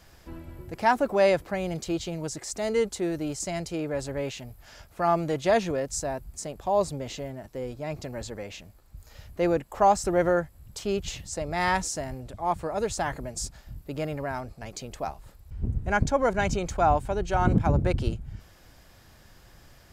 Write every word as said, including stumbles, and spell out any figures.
The Catholic way of praying and teaching was extended to the Santee Reservation from the Jesuits at Saint Paul's Mission at the Yankton Reservation. They would cross the river, teach, say Mass, and offer other sacraments beginning around nineteen twelve. In October of nineteen twelve, Father John Palabicki